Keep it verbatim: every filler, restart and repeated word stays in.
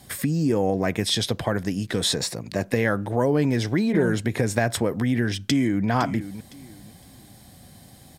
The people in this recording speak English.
feel like it's just a part of the ecosystem, that they are growing as readers because that's what readers do, not be